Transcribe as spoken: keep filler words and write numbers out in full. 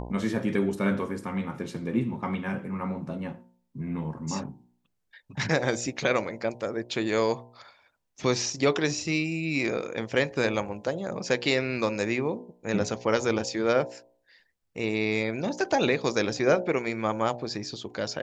No sé si a ti te gustará entonces también hacer senderismo, caminar en una montaña normal. Sí, claro, me encanta. De hecho, yo, pues yo crecí eh, enfrente de la montaña, o sea, aquí en donde vivo, en las Mm. afueras de la ciudad. Eh, no está tan lejos de la ciudad, pero mi mamá pues se hizo su casa